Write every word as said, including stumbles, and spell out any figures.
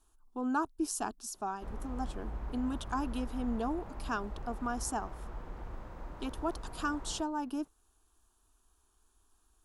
will not be satisfied with a letter in which I give him no account of myself. Yet what account shall I give?